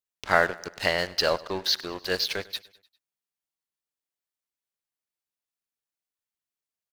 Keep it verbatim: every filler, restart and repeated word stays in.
part of the Penn-Delco School District.